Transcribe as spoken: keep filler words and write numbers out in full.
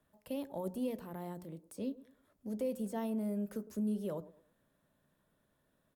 어떻게 어디에 달아야 될지, 무대 디자인은 그 분위기 어